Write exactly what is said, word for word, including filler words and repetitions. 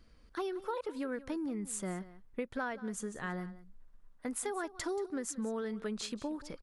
"I am quite of your opinion, sir," replied Missus Allen, "and so I told Miss Morland when she bought it.